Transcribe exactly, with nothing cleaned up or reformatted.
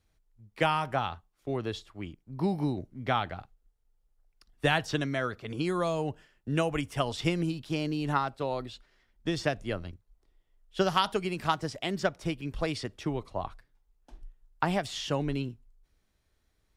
Gaga for this tweet. Gugu Gaga. That's an American hero. Nobody tells him he can't eat hot dogs. This, that, the other thing. So the hot dog eating contest ends up taking place at two o'clock. I have so many